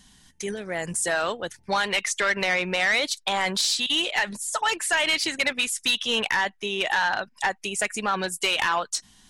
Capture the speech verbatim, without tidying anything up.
DiLorenzo with One Extraordinary Marriage, and she, I'm so excited, she's going to be speaking at the uh, at the Sexy Mamas Day Out